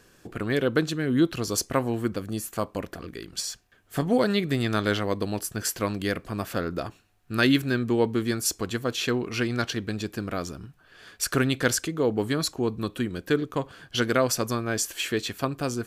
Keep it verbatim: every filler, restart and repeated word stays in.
Premierę będzie miał jutro za sprawą wydawnictwa Portal Games. Fabuła nigdy nie należała do mocnych stron gier pana Felda. Naiwnym byłoby więc spodziewać się, że inaczej będzie tym razem. Z kronikarskiego obowiązku odnotujmy tylko, że gra osadzona jest w świecie fantasy